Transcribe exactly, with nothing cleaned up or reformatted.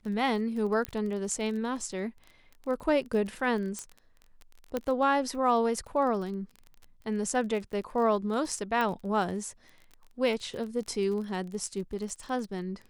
The men, who worked under the same master, were quite good friends, but the wives were always quarrelling, and the subject they quarrelled most about was, which of the two had the stupidest husband.